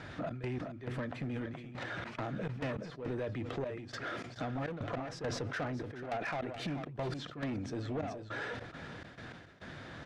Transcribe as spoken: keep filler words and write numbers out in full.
uh, made from different community um, events, whether that be plays. Um, we're in the process of trying to figure out how to keep both screens as well.